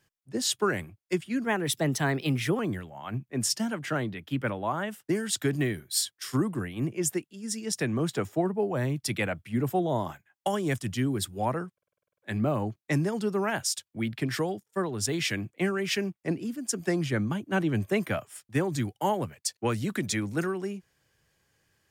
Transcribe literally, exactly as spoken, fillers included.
This spring, if you'd rather spend time enjoying your lawn instead of trying to keep it alive, there's good news. TruGreen is the easiest and most affordable way to get a beautiful lawn. All you have to do is water and mow, and they'll do the rest. Weed control, fertilization, aeration, and even some things you might not even think of. They'll do all of it, while you can do literally